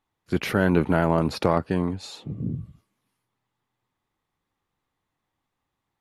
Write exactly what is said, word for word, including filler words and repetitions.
The trend of nylon stockings.